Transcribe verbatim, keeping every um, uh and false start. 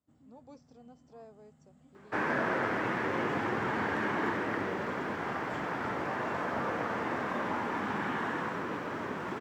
Ну, быстро настраивается.